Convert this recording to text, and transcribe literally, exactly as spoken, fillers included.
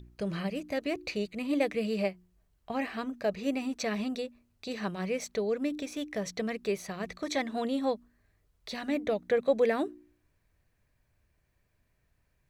तुम्हारी तबीयत ठीक नहीं लग रही है और हम कभी नहीं चाहेंगे कि हमारे स्टोर में किसी कस्टमर के साथ कुछ अनहोनी हो। क्या मैं डॉक्टर को बुलाऊँ?